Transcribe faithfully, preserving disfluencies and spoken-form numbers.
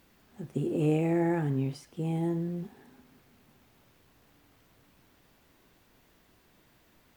of the air on your skin.